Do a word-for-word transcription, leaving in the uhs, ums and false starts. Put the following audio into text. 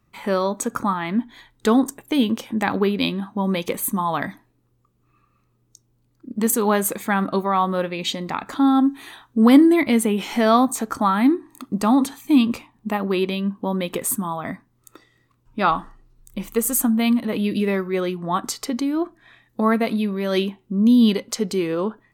hill to climb, don't think that waiting will make it smaller. This was from overall motivation dot com. When there is a hill to climb, don't think that waiting will make it smaller. Y'all, if this is something that you either really want to do or that you really need to do